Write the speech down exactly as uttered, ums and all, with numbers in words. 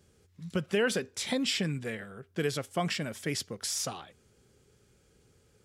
But there's a tension there that is a function of Facebook's size.